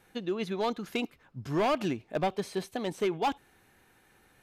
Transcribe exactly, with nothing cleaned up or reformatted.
to do is we want to think broadly about the system and say what